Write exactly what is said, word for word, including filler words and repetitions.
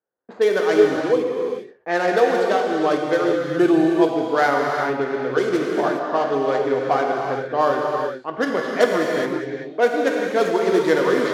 saying that I enjoyed it. And I know it's gotten like very middle of the ground kind of in the ratings part, probably like, you know, five out of ten stars on pretty much everything. But I think that's because we're in a generation